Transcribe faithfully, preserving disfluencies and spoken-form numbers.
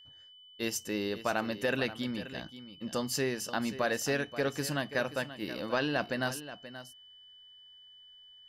Este, para meterle química. Entonces, a mi parecer, creo que es una carta que vale la pena